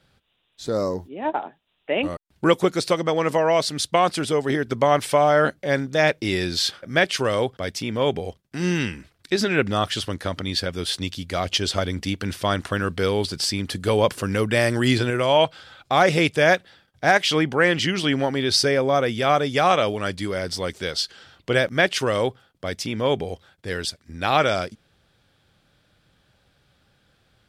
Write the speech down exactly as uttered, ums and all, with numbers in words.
So yeah, thanks. Uh, Real quick, let's talk about one of our awesome sponsors over here at the Bonfire, and that is Metro by T-Mobile. Mmm. Isn't it obnoxious when companies have those sneaky gotchas hiding deep in fine printer bills that seem to go up for no dang reason at all? I hate that. Actually, brands usually want me to say a lot of yada yada when I do ads like this. But at Metro by T-Mobile, there's nada.